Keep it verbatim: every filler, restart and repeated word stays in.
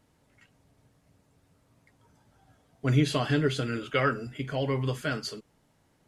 When he saw Henderson in his garden, he called over the fence and